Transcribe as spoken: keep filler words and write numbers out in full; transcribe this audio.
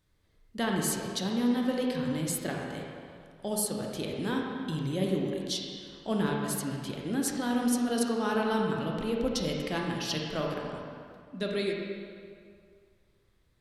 Dani sjećanja na velikane estrade. Osoba tjedna Ilija Jurić. O naglascima tjedna s Klarom sam razgovarala malo prije početka našeg programa. Dobro jutro.